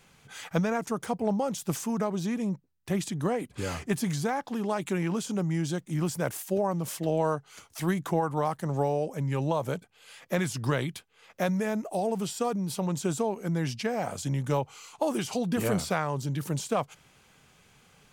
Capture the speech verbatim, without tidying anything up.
And then after a couple of months, the food I was eating tasted great. Yeah. It's exactly like, you know, you listen to music, you listen to that four on the floor, three chord rock and roll, and you love it, and it's great. And then all of a sudden someone says, oh, and there's jazz. And you go, oh, there's whole different yeah. sounds and different stuff.